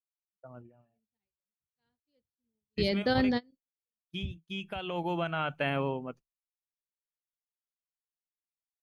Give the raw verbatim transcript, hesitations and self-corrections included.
समझ गया मैं। काफी अच्छी मूवी है जिसमें द वो एक नन। की की का लोगो बनाते हैं वो, मतलब।